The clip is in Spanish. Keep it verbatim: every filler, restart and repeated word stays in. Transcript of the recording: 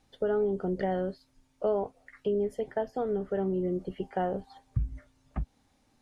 fueron encontrados o, en ese caso, no fueron identificados.